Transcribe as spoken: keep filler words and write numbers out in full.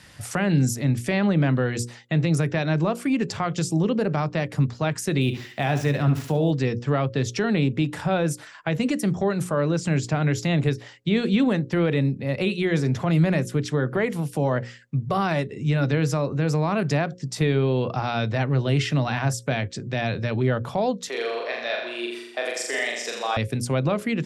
friends and family members and things like that. And I'd love for you to talk just a little bit about that complexity as it unfolded throughout this journey, because I think it's important for our listeners to understand, because you you went through it in eight years and twenty minutes, which we're grateful for. But, you know, there's a there's a lot of depth to uh, that relational aspect that that we are called to and that we have experienced in life. And so I'd love for you to